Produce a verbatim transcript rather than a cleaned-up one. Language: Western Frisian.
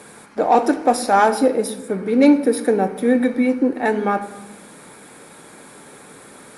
De Otterpassaazje is in ferbining tusken natuergebieten en maat.